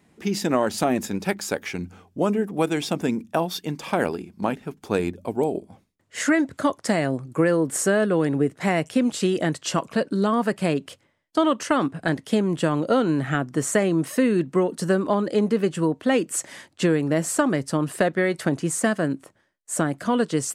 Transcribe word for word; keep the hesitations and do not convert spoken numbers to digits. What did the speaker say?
Peace in our Science and Tech section wondered whether something else entirely might have played a role. Shrimp cocktail, grilled sirloin with pear kimchi and chocolate lava cake. Donald Trump and Kim Jong-un had the same food brought to them on individual plates during their summit on February twenty-seventh. Psychologists